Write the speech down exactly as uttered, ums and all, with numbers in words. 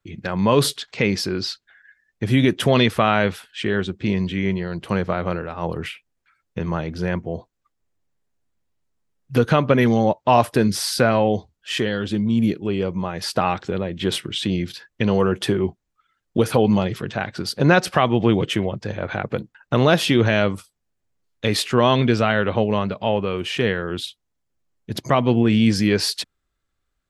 Now, most cases, if you get twenty-five shares of P and G and you're in twenty-five hundred dollars in my example, the company will often sell shares immediately of my stock that I just received in order to withhold money for taxes. And that's probably what you want to have happen. Unless you have a strong desire to hold on to all those shares, it's probably easiest